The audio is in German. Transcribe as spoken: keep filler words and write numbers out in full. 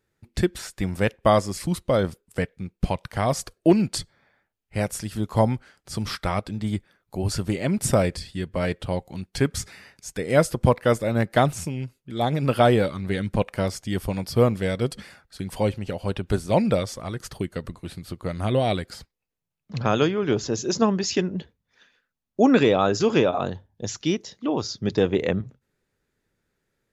Tipps, dem Wettbasis Fußballwetten-Podcast und herzlich willkommen zum Start in die große W M-Zeit hier bei Talk und Tipps. Das ist der erste Podcast einer ganzen langen Reihe an W M-Podcasts, die ihr von uns hören werdet. Deswegen freue ich mich auch heute besonders, Alex Troika begrüßen zu können. Hallo Alex. Hallo Julius. Es ist noch ein bisschen unreal, surreal. Es geht los mit der W M.